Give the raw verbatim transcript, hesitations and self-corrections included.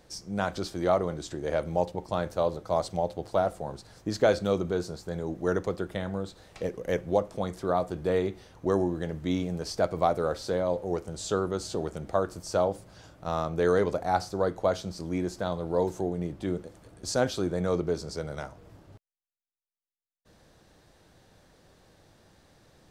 It's not just for the auto industry. They have multiple clienteles across multiple platforms. These guys know the business. They knew where to put their cameras, at, at what point throughout the day, where we were going to be in the step of either our sale or within service or within parts itself. Um, they were able to ask the right questions to lead us down the road for what we need to do. Essentially, they know the business in and out.